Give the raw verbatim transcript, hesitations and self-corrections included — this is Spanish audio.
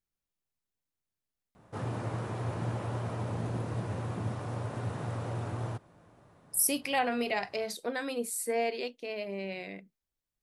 Sí, claro, mira, es una miniserie que